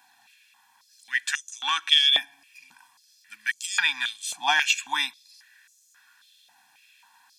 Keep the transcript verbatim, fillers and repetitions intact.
We took a look at it the beginning of last week.